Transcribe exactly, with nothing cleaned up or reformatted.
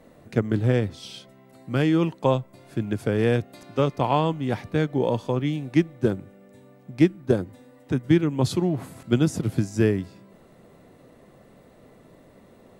كملهاش. ما يلقى في النفايات ده طعام يحتاجه آخرين جدا جدا. تدبير المصروف، بنصرف ازاي؟